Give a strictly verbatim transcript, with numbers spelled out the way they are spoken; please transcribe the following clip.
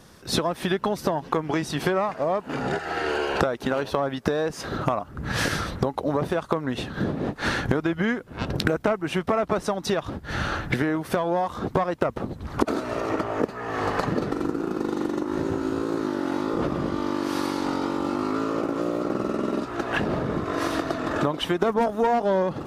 Sur un filet constant, comme Brice il fait là, hop, tac, il arrive sur la vitesse, voilà. Donc on va faire comme lui. Et au début, la table, je ne vais pas la passer entière. Je vais vous faire voir par étapes. Donc je vais d'abord voir euh,